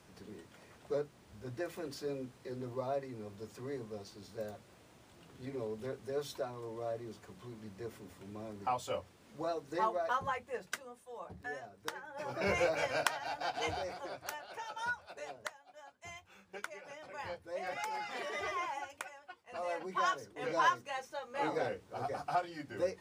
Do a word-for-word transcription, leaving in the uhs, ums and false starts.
to me. But the difference in, in the riding of the three of us is that, you know, their, their style of riding is completely different from mine. How so? Well, they ride. I'm like this, two and four. Yeah. Come on. They All right, we got Pops, it. We got Pops it. got something else. Okay. Okay. How do you do they, it?